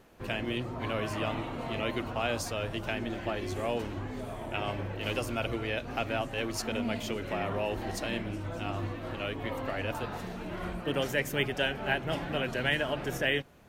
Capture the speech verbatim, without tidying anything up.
Came in, we know he's a young, you know, good player, so he came in and played his role. And, um, you know, it doesn't matter who we have out there, we just got to make sure we play our role for the team and, um, you know, give great effort. Bulldogs next week at Dom- uh, not, not at Domain, at Optus Stadium.